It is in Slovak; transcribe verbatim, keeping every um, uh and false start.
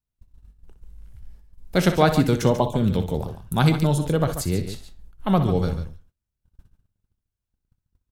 Takže platí to, čo opakujem dokola. Na hypnózu treba chcieť a mať dôveru.